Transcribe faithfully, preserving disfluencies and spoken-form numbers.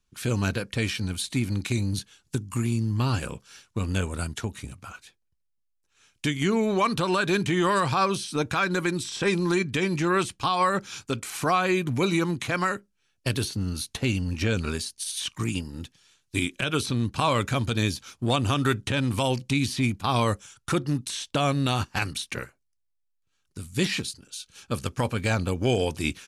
film adaptation of Stephen King's The Green Mile will know what I'm talking about. Do you want to let into your house the kind of insanely dangerous power that fried William Kemmer? Edison's tame journalists screamed. The Edison Power Company's one hundred ten volt D C power couldn't stun a hamster. The viciousness of the propaganda war, the